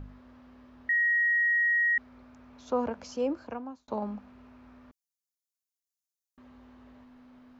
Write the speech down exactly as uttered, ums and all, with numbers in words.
сорок семь хромосом